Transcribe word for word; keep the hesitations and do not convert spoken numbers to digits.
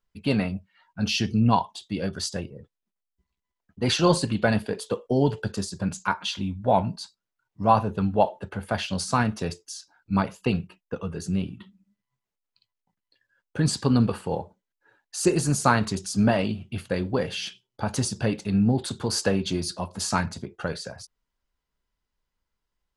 beginning and should not be overstated. They should also be benefits that all the participants actually want, rather than what the professional scientists might think that others need. Principle number four, citizen scientists may, if they wish, participate in multiple stages of the scientific process.